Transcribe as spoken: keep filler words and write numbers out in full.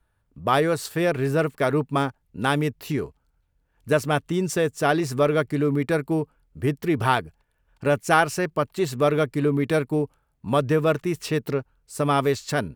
Biosphere रिजर्भका रूपमा नामित थियो, जसमा तिन सय चालिस वर्ग किलोमिटरको भित्री भाग र चार सय पच्चिस वर्ग किलोमिटरको मध्यवर्ती क्षेत्र समावेश छन्।